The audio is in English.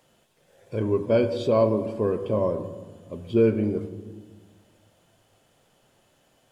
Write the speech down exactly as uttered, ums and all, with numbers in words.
They were both silent for a time, observing the